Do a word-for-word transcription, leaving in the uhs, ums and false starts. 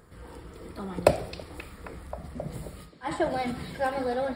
Don't mind it. I should win because I'm a little